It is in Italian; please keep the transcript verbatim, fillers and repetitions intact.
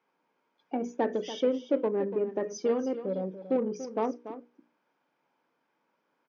È stato scelto come ambientazione per alcuni spot